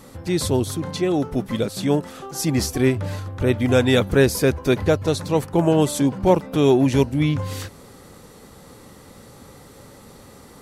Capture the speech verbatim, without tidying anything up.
son soutien aux populations sinistrées. Près d'une année après cette catastrophe, comment se porte aujourd'hui